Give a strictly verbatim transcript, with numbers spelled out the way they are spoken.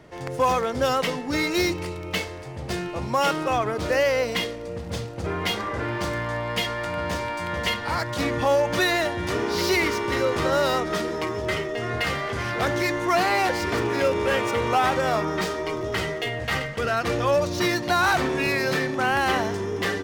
For another week, a month or a day, I keep hoping she still loves me. I keep praying she still thinks a lot of me, but I know she's not real.